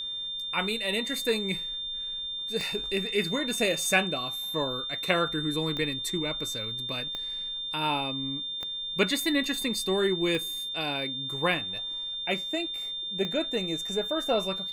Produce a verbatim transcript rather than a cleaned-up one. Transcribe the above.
I mean, an interesting... It's weird to say a send-off for a character who's only been in two episodes, but um, but just an interesting story with uh, Gren. I think the good thing is, because at first I was like, okay,